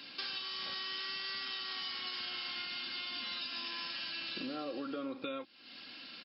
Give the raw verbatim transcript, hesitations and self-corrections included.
So now that we're done with that,